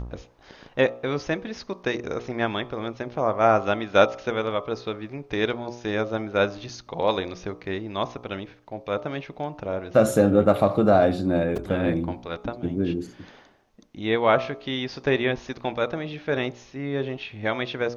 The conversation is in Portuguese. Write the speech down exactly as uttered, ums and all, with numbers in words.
É, eu sempre escutei, assim, minha mãe pelo menos sempre falava, ah, as amizades que você vai levar pra sua vida inteira vão ser as amizades de escola e não sei o quê. E nossa, pra mim foi completamente o contrário, Tá assim. sendo da faculdade, né? Eu É, também. Tudo completamente. isso. E eu acho que isso teria sido completamente diferente se a gente realmente tivesse